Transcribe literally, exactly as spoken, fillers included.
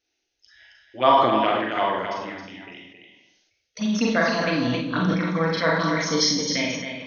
Welcome, Doctor Caldwell, to U M B. Thank you for having me. I'm looking forward to our conversation today.